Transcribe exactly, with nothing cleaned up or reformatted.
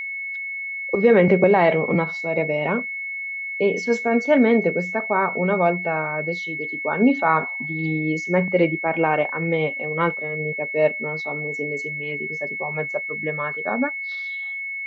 Ovviamente quella era una storia vera e sostanzialmente questa qua una volta decide, tipo anni fa, di smettere di parlare a me e un'altra mia amica per, non so, mesi e mesi e mesi, questa tipo mezza problematica, vabbè.